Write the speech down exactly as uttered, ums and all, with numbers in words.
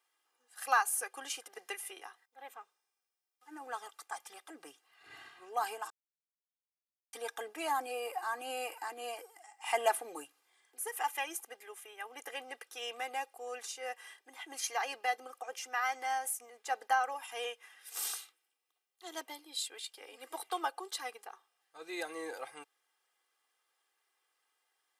خلاص كلشي تبدل فيا. ظريفه انا ولا غير قطعت لي قلبي والله لا لي قلبي راني راني راني حله فمي. بزاف عفايس تبدلوا فيا، وليت غير نبكي ما ناكلش ما نحملش العباد ما نقعدش مع ناس نجبد روحي على باليش واش كاين. بورطو ما كنتش هكذا. هذه يعني راح